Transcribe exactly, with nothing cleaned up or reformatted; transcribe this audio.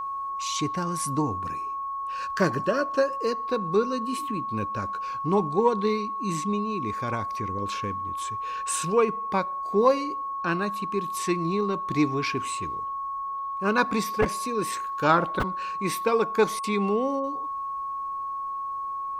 считалась доброй. Когда-то это было действительно так, но годы изменили характер волшебницы. Свой покой она теперь ценила превыше всего. Она пристрастилась к картам и стала ко всему